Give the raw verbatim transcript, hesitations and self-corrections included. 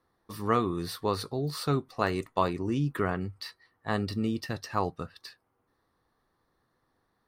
Rose was also played by Lee Grant and Nita Talbot.